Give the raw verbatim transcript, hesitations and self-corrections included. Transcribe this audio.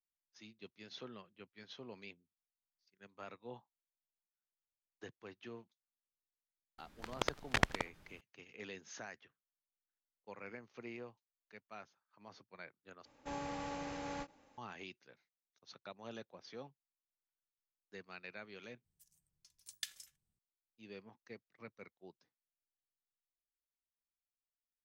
Sí, yo pienso lo, yo pienso lo mismo. Sin embargo, después yo, ah, uno hace como que, que, que el ensayo, correr en frío, ¿qué pasa? Vamos a suponer, yo no a Hitler, lo sacamos de la ecuación de manera violenta y vemos qué repercute.